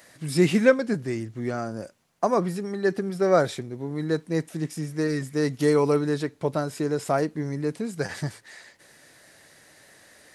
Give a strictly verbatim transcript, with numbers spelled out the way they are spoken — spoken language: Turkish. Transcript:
Zehirleme de değil bu yani. Ama bizim milletimizde var şimdi. Bu millet Netflix izleye izleye gay olabilecek potansiyele sahip bir milletiz de.